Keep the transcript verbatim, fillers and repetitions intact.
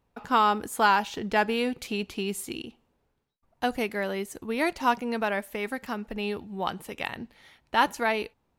com slash W T T C. Okay, girlies, we are talking about our favorite company once again. That's right.